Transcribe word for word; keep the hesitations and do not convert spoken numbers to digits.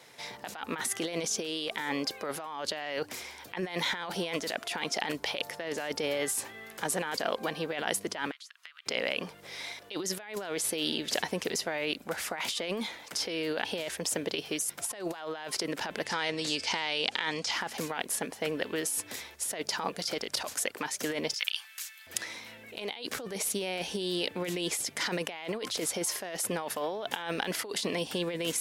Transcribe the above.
about masculinity and bravado, and then how he ended up trying to unpick those ideas as an adult when he realised the damage that they were doing. It was very well received. I think it was very refreshing to hear from somebody who's so well loved in the public eye in the U K and have him write something that was so targeted at toxic masculinity. In April this year, he released Come Again, which is his first novel. Um, unfortunately, he released